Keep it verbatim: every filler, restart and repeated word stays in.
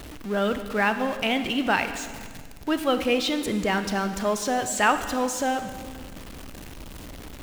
road, gravel, and e-bikes, with locations in downtown Tulsa, South Tulsa,